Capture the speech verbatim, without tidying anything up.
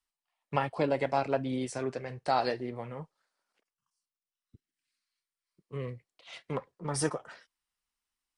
Ma è quella che parla di salute mentale, tipo, no? Mm. Ma, ma seco-